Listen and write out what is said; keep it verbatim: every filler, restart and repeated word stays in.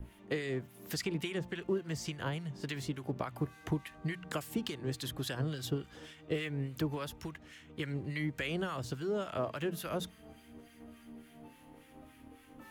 øh, forskellige dele af spillet ud med sine egne. Så det vil sige, at du kunne bare kunne putte nyt grafik ind, hvis det skulle se anderledes ud. Øh, du kunne også putte jamen, nye baner og så videre, og, og det vil så også